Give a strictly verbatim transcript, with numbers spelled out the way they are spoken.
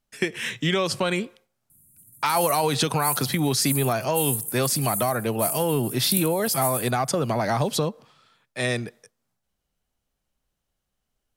You know what's funny? I would always joke around because people will see me like, oh, they'll see my daughter. They'll be like, oh, is she yours? I'll, and I'll tell them, I'm like, I hope so. And